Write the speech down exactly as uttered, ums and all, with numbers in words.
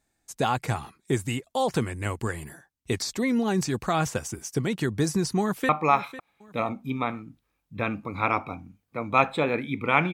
dot com is the ultimate no-brainer. It streamlines your processes to make your business more efficient. Tetaplah dalam iman dan pengharapan. Kita membaca dari Ibrani